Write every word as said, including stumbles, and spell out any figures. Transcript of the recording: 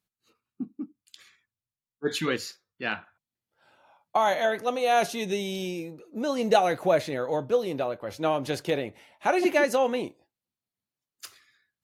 Good choice. Yeah. All right, Eric, let me ask you the million dollar question here, or billion dollar question. No, I'm just kidding. How did you guys all meet?